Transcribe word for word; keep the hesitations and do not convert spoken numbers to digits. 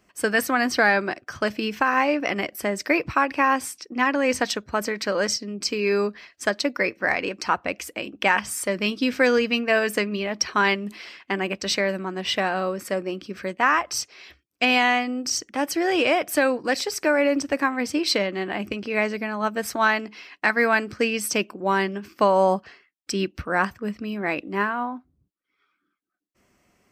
So this one is from Cliffy five, and it says, great podcast. Natalie is such a pleasure to listen to. Such a great variety of topics and guests. So thank you for leaving those. I mean a ton, and I get to share them on the show. So thank you for that. And that's really it. So let's just go right into the conversation. And I think you guys are going to love this one. Everyone, please take one full deep breath with me right now.